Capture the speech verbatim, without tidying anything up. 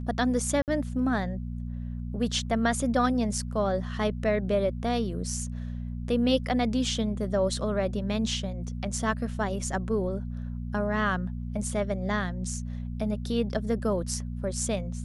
But on the seventh month, which the Macedonians call Hyperbereteus, they make an addition to those already mentioned and sacrifice a bull, a ram, and seven lambs, and a kid of the goats for sins.